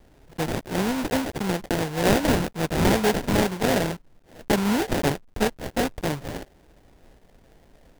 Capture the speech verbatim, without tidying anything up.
The strange instrument that arose with all this hard will, and music took second.